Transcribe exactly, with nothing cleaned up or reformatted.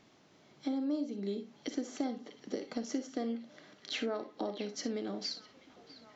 And amazingly, it's a synth that's consistent throughout all their terminals.